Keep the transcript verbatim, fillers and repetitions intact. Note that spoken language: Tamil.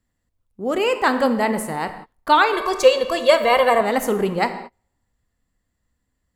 ஒரே தங்கம் தானே சார், காயினுக்கும் செயினுக்கும் ஏன் வேற வேற விலை சொல்றீங்க?